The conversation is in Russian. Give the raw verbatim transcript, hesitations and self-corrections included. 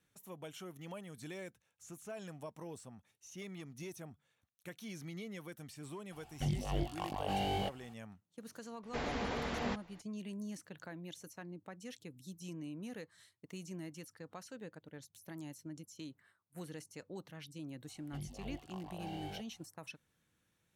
Большое внимание уделяет социальным вопросам, семьям, детям. Какие изменения в этом сезоне, в этой сессии были по этим направлениям? Я бы сказала глобально, потому что мы объединили несколько мер социальной поддержки в единые меры. Это единое детское пособие, которое распространяется на детей в возрасте от рождения до семнадцати лет и на беременных женщин, ставших...